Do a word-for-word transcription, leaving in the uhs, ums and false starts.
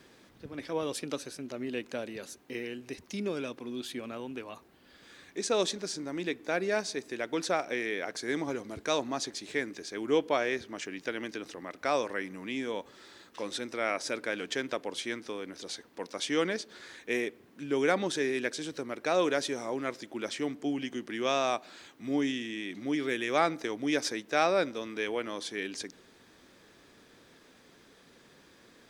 Usted manejaba doscientas sesenta mil hectáreas. ¿El destino de la producción a dónde va? Esas doscientas sesenta mil hectáreas, este, la colza, eh, accedemos a los mercados más exigentes. Europa es mayoritariamente nuestro mercado, Reino Unido concentra cerca del ochenta por ciento de nuestras exportaciones. Eh, logramos el acceso a este mercado gracias a una articulación público y privada muy, muy relevante o muy aceitada, en donde, bueno, el sector